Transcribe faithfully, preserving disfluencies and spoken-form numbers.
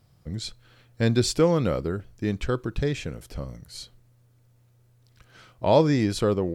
tongues, and to still another the interpretation of tongues. All these are the